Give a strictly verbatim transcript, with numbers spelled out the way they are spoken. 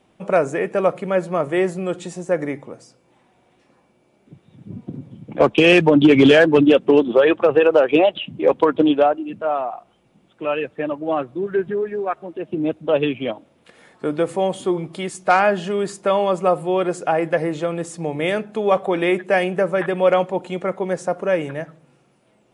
É um prazer tê-lo aqui mais uma vez no Notícias Agrícolas. Ok, bom dia, Guilherme, bom dia a todos. Aí o prazer é da gente e a oportunidade de estar esclarecendo algumas dúvidas e o acontecimento da região. Seu Ildefonso, em que estágio estão as lavouras aí da região nesse momento? A colheita ainda vai demorar um pouquinho para começar por aí, né?